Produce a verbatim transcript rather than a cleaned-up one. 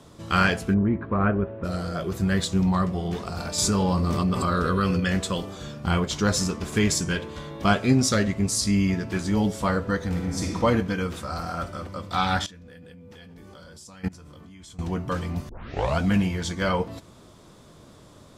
Uh, it's been reclad with uh, with a nice new marble uh, sill on the, on the or around the mantle, uh, which dresses up the face of it. But inside you can see that there's the old fire brick, and you can see quite a bit of uh, of, of ash and, and, and, and uh, signs of, of use from the wood burning uh, many years ago.